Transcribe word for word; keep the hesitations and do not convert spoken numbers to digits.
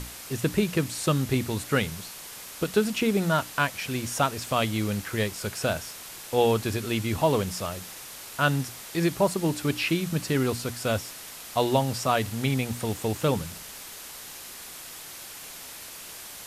is the peak of some people's dreams. But does achieving that actually satisfy you and create success? Or does it leave you hollow inside? And is it possible to achieve material success alongside meaningful fulfillment?